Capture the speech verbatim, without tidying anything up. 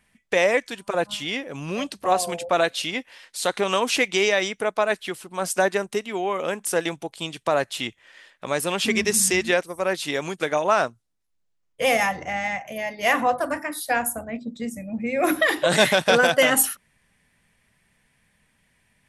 perto de Paraty, é muito próximo de Paraty, só que eu não cheguei aí para Paraty. Eu fui para uma cidade anterior, antes ali um pouquinho de Paraty. Mas eu não cheguei a descer Uhum. direto para Paraty. É muito legal lá? É, é, é ali é a rota da cachaça, né, que dizem no Rio, que lá tem as